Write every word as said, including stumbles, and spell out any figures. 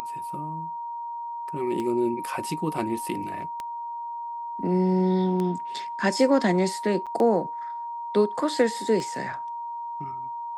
곳에서 그러면 이거는 가지고 다닐 수 있나요? 음 가지고 다닐 수도 있고 놓고 쓸 수도 있어요. 음.